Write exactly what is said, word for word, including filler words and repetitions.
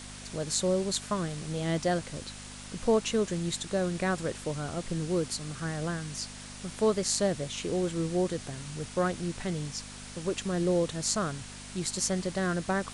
where the soil was fine and the air delicate. The poor children used to go and gather it for her up in the woods on the higher lands, and for this service she always rewarded them with bright new pennies, of which my lord her son used to send her down a bag